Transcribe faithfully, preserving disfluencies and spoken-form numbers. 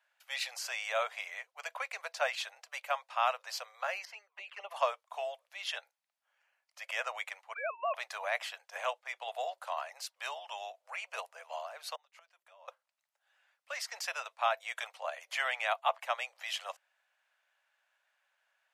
Vision C E O here with a quick invitation to become part of this amazing beacon of hope called Vision. Together we can put our love into action to help people of all kinds build or rebuild their lives on the truth of God. Please consider the part you can play during our upcoming Vision of